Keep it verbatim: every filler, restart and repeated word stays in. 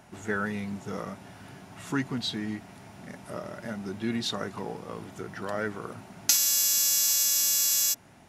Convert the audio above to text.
varying the frequency uh, and the duty cycle of the driver.